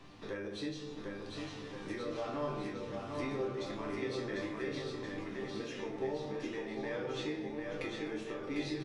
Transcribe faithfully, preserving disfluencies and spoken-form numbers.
Εκπαίδευσης, δύο οργανών, δύο επιστημονικές ημερίδες με σκοπό την ενημέρωση και την ευαισθητοποίηση